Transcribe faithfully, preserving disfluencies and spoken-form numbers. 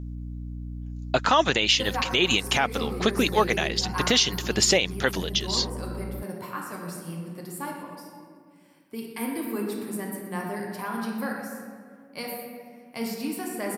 A combination of Canadian capital quickly organized and petitioned for the same privileges. Doors opened for the Passover scene with the disciples, the end of which presents another challenging verse. If, as Jesus says